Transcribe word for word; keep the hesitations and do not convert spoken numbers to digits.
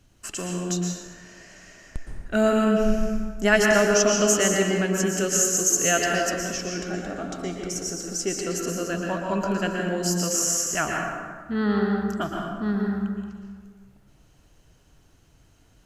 Und ähm, ja, ich glaube schon, dass er in dem Moment sieht, dass, dass er teils auch die Schuld halt daran trägt, dass das jetzt passiert ist, dass er seinen Onkel retten muss, dass, ja. Hm. Ah. Hm.